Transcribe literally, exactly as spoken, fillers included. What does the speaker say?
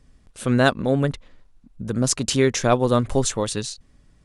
From that moment, the musketeer travelled on post horses.